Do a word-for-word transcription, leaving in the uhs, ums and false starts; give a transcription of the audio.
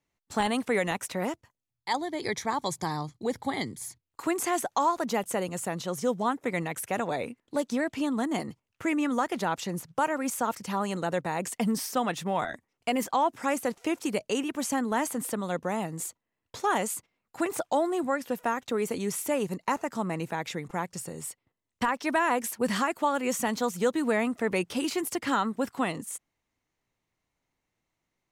Planning for your next trip? Elevate your travel style with Quince. Quince has all the jet-setting essentials you'll want for your next getaway, like European linen, premium luggage options, buttery soft Italian leather bags, and so much more. And is all priced at fifty to eighty percent less than similar brands. Plus, Quince only works with factories that use safe and ethical manufacturing practices. Pack your bags with high-quality essentials you'll be wearing for vacations to come with Quince.